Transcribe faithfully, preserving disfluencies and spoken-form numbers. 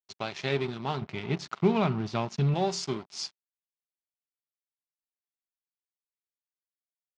by shaving a monkey. It's cruel and results in lawsuits.